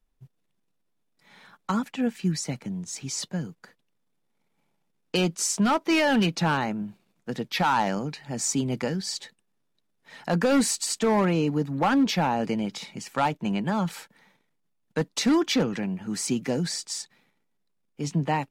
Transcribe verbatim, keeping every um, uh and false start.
After a few seconds he spoke. "It's not the only time that a child has seen a ghost. A ghost story with one child in it is frightening enough, but two children who see ghosts, isn't that